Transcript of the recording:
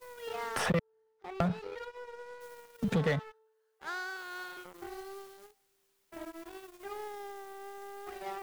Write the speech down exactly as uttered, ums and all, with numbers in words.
Sí. ¿Qué qué?